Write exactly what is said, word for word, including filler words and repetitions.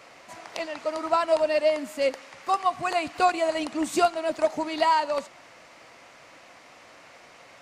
En el conurbano bonaerense, cómo fue la historia de la inclusión de nuestros jubilados,